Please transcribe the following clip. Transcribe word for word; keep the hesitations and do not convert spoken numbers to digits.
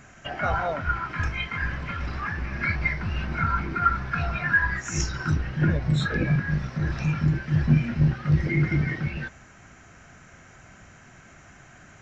Kamu.